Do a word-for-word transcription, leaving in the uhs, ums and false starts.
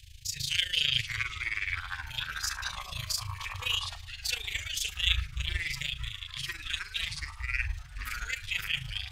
Since I really like it. Well, so here's the thing that always got me. Correct me if I'm wrong.